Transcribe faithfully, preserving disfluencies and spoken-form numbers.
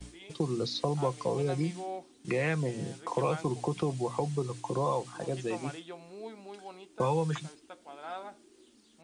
الصلبة القوية دي جاية من قراءته الكتب وحب للقراءة وحاجات زي دي. فهو مش